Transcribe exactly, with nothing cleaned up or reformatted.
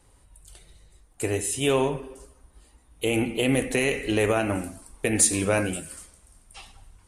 Creció en Mt. Lebanon, Pensilvania.